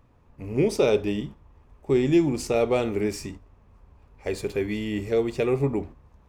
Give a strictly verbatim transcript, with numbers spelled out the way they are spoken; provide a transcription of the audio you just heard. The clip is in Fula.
Musa dey koye lewru saban resi hayso tawi hewɓe caloto ɗum